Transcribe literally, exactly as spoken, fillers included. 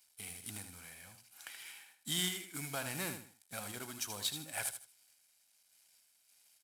예, 있는 노래예요. 이 음반에는 어, 여러분 좋아하시는 F